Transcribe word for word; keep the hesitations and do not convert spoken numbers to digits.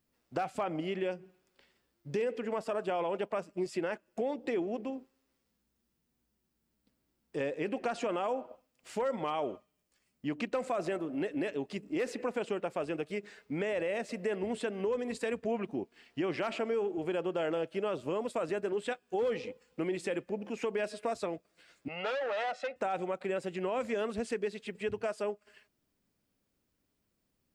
da família, dentro de uma sala de aula, onde é para ensinar conteúdo é, educacional formal. E o que estão fazendo, né, o que esse professor está fazendo aqui, merece denúncia no Ministério Público. E eu já chamei o, o vereador Darlan aqui, nós vamos fazer a denúncia hoje no Ministério Público sobre essa situação. Não é aceitável uma criança de nove anos receber esse tipo de educação